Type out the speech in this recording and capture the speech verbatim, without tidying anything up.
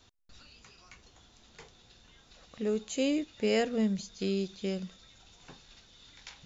включи первый мститель